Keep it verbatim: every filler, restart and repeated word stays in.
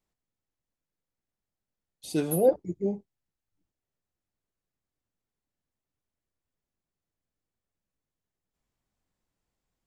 C'est vrai, Coco.